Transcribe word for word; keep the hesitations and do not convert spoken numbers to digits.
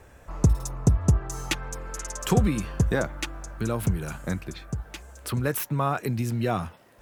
Tobi. Ja. Wir laufen wieder. Endlich. Zum letzten Mal in diesem Jahr.